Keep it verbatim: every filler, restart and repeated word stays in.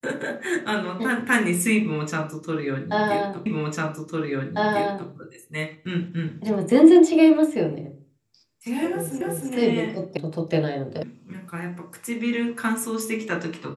あの、うん。単単に水分をちゃんと取るようにっていうと水分をちゃんと取るようにっていうとこあろですね。うんうん。あ、でも全然違いますよね。違います、違います水分取ね。っても取ってないので。なんかやっぱ唇乾燥してきた時と